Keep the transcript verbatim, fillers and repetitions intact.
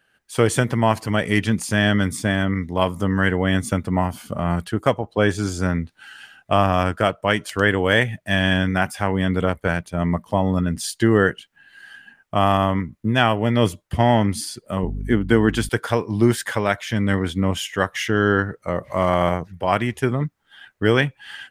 So I sent them off to my agent, Sam, and Sam loved them right away and sent them off uh, to a couple places and uh, got bites right away. And that's how we ended up at uh, McClellan and Stewart. Um, now, when those poems, uh, it, they were just a co- loose collection. There was no structure or uh, body to them, really.